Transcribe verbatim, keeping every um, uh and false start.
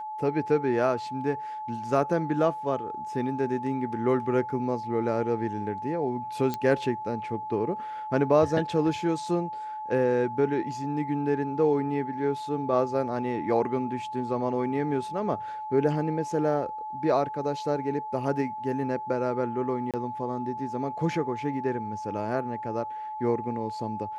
Tabii tabii ya, şimdi zaten bir laf var senin de dediğin gibi, lol bırakılmaz lole ara verilir diye. O söz gerçekten çok doğru. Hani bazen çalışıyorsun, e, böyle izinli günlerinde oynayabiliyorsun, bazen hani yorgun düştüğün zaman oynayamıyorsun, ama böyle hani mesela bir arkadaşlar gelip de hadi gelin hep beraber lol oynayalım falan dediği zaman koşa koşa giderim mesela, her ne kadar yorgun olsam da.